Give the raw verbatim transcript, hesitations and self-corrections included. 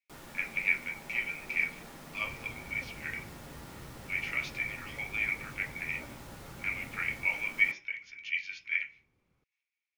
and we have been given the gift of the Holy Spirit. We trust in your holy and perfect name, and we pray all of these things in Jesus' name.